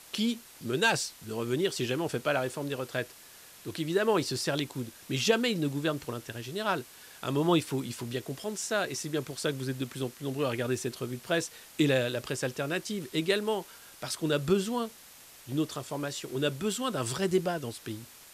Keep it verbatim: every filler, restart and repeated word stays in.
qui menace de revenir si jamais on ne fait pas la réforme des retraites. Donc évidemment, il se serre les coudes. Mais jamais il ne gouverne pour l'intérêt général. À un moment, il faut, il faut bien comprendre ça. Et c'est bien pour ça que vous êtes de plus en plus nombreux à regarder cette revue de presse et la, la presse alternative également. Parce qu'on a besoin d'une autre information. On a besoin d'un vrai débat dans ce pays.